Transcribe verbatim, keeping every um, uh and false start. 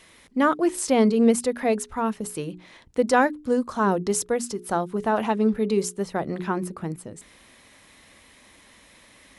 Notwithstanding Mister Craig's prophecy, the dark blue cloud dispersed itself without having produced the threatened consequences.